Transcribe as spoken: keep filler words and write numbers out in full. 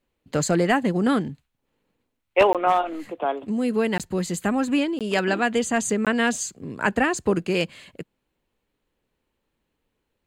Soledad, egunon. Egunon, ¿qué tal? Muy buenas, pues estamos bien y hablaba de esas semanas atrás porque